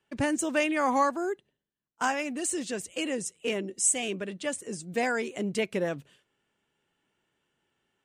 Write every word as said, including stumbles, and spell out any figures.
Pennsylvania or Harvard. I mean, this is just, it is insane, but it just is very indicative